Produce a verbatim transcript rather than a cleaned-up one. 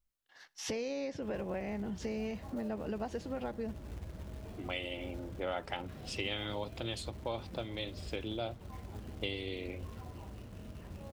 Sí, súper bueno, sí, me lo, lo pasé súper rápido. Bueno, qué bacán. Sí, a mí me gustan esos juegos también. Zelda, eh,